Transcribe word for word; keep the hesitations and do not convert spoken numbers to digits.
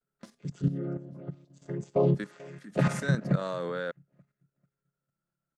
fifty cent, ah ouais.